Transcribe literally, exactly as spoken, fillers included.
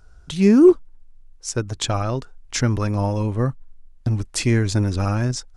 "Do you?" said the child, trembling all over, and with tears in his eyes.